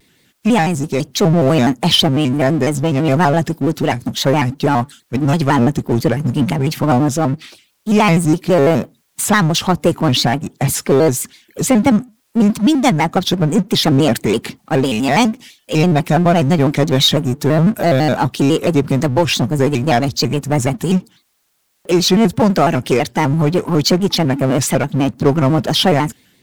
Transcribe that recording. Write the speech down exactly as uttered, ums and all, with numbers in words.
Hiányzik egy csomó olyan eseményrendezvény, ami a vállalati kultúráknak sajátja, vagy nagyvállalati kultúráknak inkább így fogalmazom. Hiányzik számos hatékonysági eszköz. Szerintem, mint mindennel kapcsolatban, itt is a mérték a lényeg. Én nekem van egy nagyon kedves segítőm, aki egyébként a Bosch-nak az egyik nyelvegységét vezeti, és én pont arra kértem, hogy, hogy segítsen nekem összerakni egy programot a saját